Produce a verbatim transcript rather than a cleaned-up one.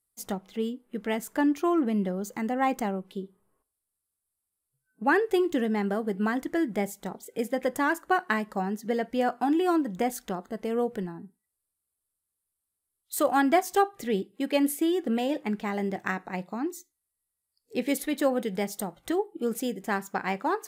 desktop three, you press Control Windows and the right arrow key. One thing to remember with multiple desktops is that the taskbar icons will appear only on the desktop that they are open on. So on desktop three, you can see the Mail and Calendar app icons. If you switch over to desktop two, you'll see the taskbar icons